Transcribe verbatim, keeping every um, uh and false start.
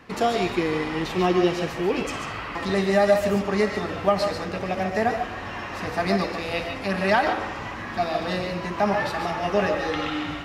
Y que eso nos ayude a ser futbolistas. Aquí la idea de hacer un proyecto en el cual se cuente con la cantera, se está viendo que es real, cada vez intentamos que sean más jugadores del